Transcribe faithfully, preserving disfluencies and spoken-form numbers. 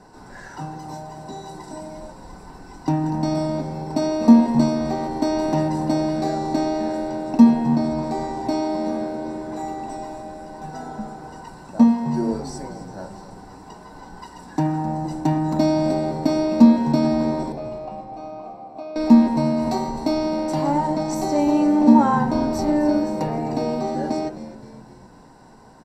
Testing one, two, three.